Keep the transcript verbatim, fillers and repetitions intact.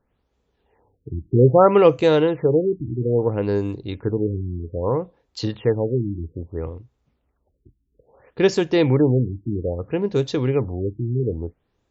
대감을 얻게 하는 세력을 이라고 하는 이 그들의 행위에서 질책하고 있는 것이고요. 그랬을 때 무리는 묻습니다. 그러면 도대체 우리가 무엇을 믿는 겁니까?